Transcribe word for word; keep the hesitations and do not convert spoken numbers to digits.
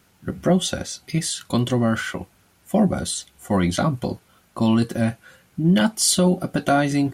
The process is controversial; Forbes, for example, called it a "not-so-appetizing